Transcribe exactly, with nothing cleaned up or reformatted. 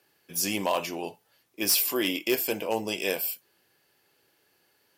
Z module is free if and only if